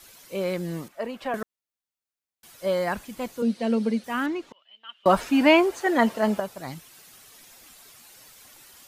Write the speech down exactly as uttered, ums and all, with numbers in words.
Eh, Richard eh, architetto italo-britannico, è nato a Firenze nel millenovecentotrentatré.